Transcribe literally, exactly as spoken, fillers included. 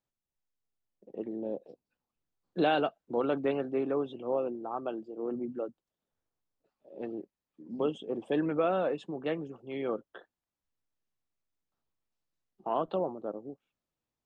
ال... لا لا، بقول لك دانيال دي لويس اللي هو اللي عمل ذا ويل بي بلاد. ال... بص، الفيلم بقى اسمه جانجز اوف نيويورك. اه طبعا ما تعرفوش.